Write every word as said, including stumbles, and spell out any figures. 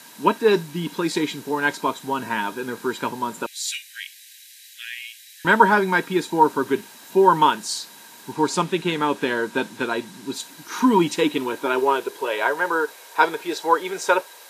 What did the PlayStation four and Xbox One have in their first couple months? That was so great. I remember having my P S four for a good four months before something came out there that, that I was truly taken with, that I wanted to play. I remember having the P S four even set up